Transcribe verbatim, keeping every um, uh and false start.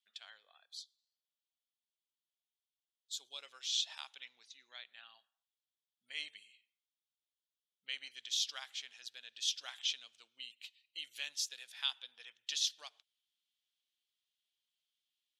entire lives. So whatever's happening with you right now, maybe, maybe the distraction has been a distraction of the week, events that have happened that have disrupted.